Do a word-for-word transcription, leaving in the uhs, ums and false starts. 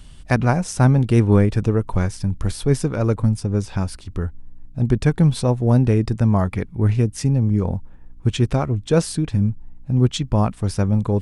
At last Simon gave way to the request and persuasive eloquence of his housekeeper, and betook himself one day to the market, where he had seen a mule, which he thought would just suit him, and which he bought for seven gold